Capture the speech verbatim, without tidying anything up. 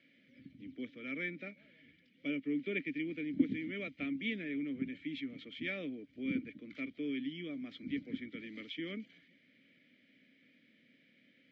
impuesto a la renta. Para los productores que tributan impuesto de IMEVA también hay algunos beneficios asociados, o pueden descontar todo el I V A más un diez por ciento de la inversión.